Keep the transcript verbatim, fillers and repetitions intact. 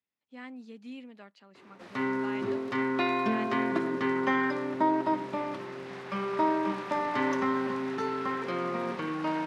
Yani yedi yirmi dört çalışmak zorundaydım. Yani